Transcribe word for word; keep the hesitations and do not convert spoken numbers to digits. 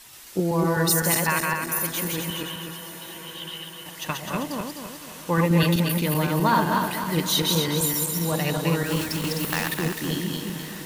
or step back in a situation child, or to make him feel loved, which is what I worry the effect would be